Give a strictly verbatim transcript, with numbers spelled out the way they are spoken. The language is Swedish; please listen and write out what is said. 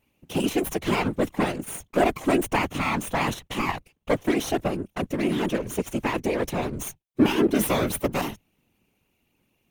Vacations to come with Quince. Go to quince.com slash pack for free shipping and three hundred sixty-five day returns. Man deserves the best.